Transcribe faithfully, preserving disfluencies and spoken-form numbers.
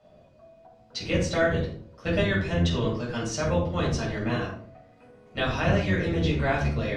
To get started, click on your pen tool and click on several points on your map. Now highlight your image and graphic layer